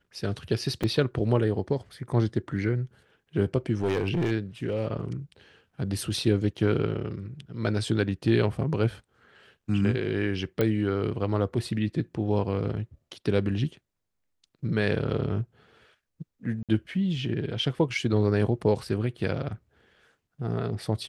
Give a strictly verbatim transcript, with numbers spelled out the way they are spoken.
C'est un truc assez spécial pour moi l'aéroport, parce que quand j'étais plus jeune, j'avais pas pu voyager dû à, mmh, à des soucis avec, hem, ma nationalité, enfin bref. Mmh mh. J'ai j'ai pas eu, heu, vraiment la possibilité de pouvoir, heu, quitter la Belgique. Mais, heu, depuis, j'ai à chaque fois que je suis dans un aéroport, c'est vrai qu'il y a un sentiment